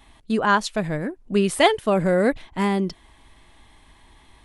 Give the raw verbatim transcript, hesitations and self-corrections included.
You asked for her, we sent for her, and